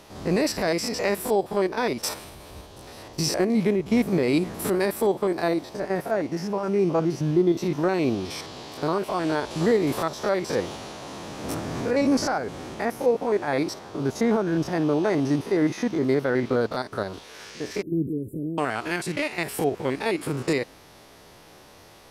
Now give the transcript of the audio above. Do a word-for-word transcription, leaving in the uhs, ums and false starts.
In this case, it's f four point eight. This is only going to give me from f four point eight to f eight. This is what I mean by this limited range. And I find that really frustrating. But even so, f four point eight with the two hundred ten millimeter lens in theory should give me a very blurred background. Let's get the D S L R out. Now to get f four point eight for the D S L R,